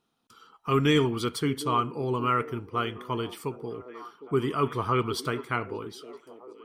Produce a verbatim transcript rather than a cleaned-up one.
O'Neal was a two-time All-American playing college football with the Oklahoma State Cowboys.